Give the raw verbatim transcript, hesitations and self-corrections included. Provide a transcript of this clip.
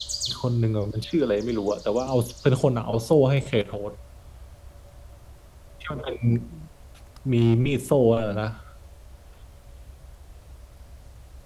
อีกคนหนึ่งอะมันชื่ออะไรไม่รู้อะแต่ว่าเอาเป็นคนอะเอาโซ่ให้เคโทสที่มันเป็นมีมีดโซ่อะนะ